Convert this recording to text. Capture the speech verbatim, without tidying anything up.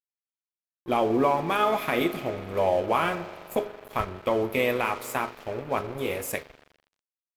流浪貓喺銅鑼灣福群道嘅垃圾桶搵野食